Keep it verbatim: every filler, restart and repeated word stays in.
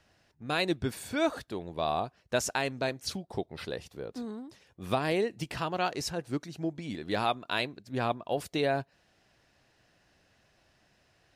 Meine Befürchtung war, dass einem beim Zugucken schlecht wird, mhm. weil die Kamera ist halt wirklich mobil. Wir haben ein, wir haben auf der